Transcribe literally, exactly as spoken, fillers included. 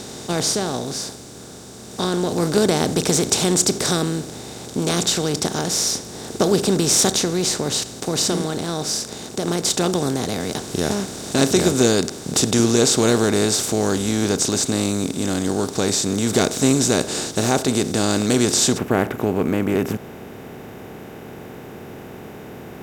ourselves on what we're good at because it tends to come naturally to us, but we can be such a resource for someone else that might struggle in that area. Yeah. And I think yeah. of the to-do list, whatever it is for you that's listening, you know, in your workplace, and you've got things that, that have to get done. Maybe it's super practical, but maybe it's